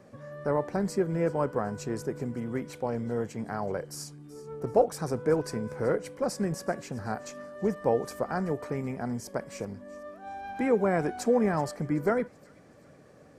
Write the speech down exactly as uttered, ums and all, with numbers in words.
There are plenty of nearby branches that can be reached by emerging owlets. The box has a built-in perch plus an inspection hatch with bolts for annual cleaning and inspection. Be aware that tawny owls can be very